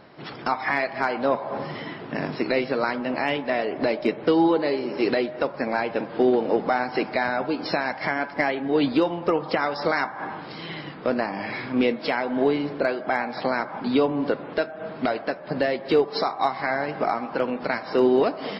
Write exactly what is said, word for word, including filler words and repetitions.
học hai hai nô sự đây sẽ lành thằng ấy để để chỉ tu này sự đây tục thằng lại thằng phuồng ô ba sẽ ca vị xa khát ngày mùi yôm pro chào slap còn là miền chào mùi từ bàn slap yôm từ tức đời tức phần đây chụp sọ hai và ông trong trà xúa